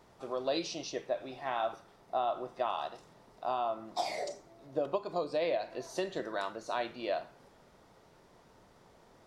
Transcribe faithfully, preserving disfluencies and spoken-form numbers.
the relationship that we have uh, with God. Um, the book of Hosea is centered around this idea.